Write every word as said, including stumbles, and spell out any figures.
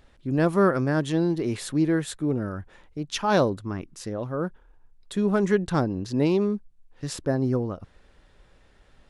You never imagined a sweeter schooner. A child might sail her. Two hundred tons. Name, Hispaniola.